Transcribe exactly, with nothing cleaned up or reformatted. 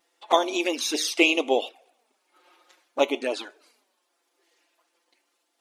aren't even sustainable like a desert.